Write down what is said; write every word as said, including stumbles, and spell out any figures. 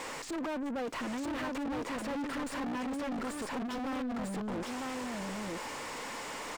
जौगाबोबाय थानाय हारिनि थासारिखौ साननानै जों गोसोखौ गिनाय मोनो।